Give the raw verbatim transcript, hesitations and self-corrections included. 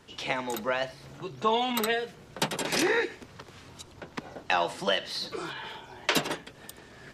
Camel breath. Dome head. L flips.